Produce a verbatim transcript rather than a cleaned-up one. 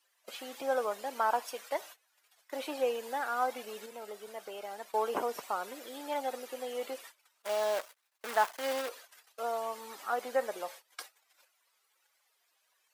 ഷീറ്റുകൾ കൊണ്ട് മറച്ചിട്ട് കൃഷി ചെയ്യുന്ന ആ ഒരു രീതിയിൽ വിളിക്കുന്ന പേരാണ് പോളി ഹൗസ് ഫാമിംഗ്. ഈ ഇങ്ങനെ നിർമ്മിക്കുന്ന ഈ ഒരു എന്താ ഒരു ആ ഒരു ഇതുണ്ടല്ലോ